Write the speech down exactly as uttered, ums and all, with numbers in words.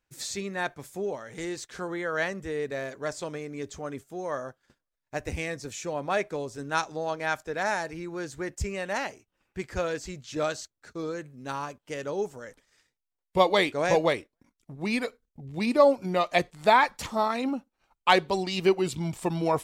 seen that before. His career ended at WrestleMania twenty-four at the hands of Shawn Michaels, and not long after that, he was with T N A because he just could not get over it. But wait, but wait, we we don't know at that time. I believe it was for more